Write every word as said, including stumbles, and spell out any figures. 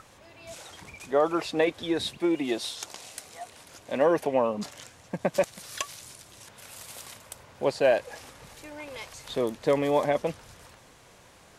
Gartersnakeus futius. Yep. An earthworm. What's that? Two ringnecks. So tell me what happened.